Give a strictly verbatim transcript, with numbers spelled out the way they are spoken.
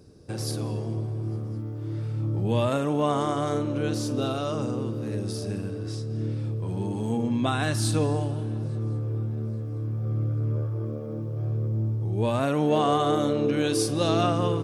soul, what wondrous love is this, oh my soul. What wondrous love.